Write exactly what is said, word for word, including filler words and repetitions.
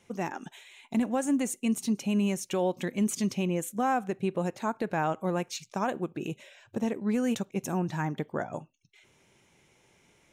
them. And it wasn't this instantaneous jolt or instantaneous love that people had talked about or like she thought it would be, but that it really took its own time to grow.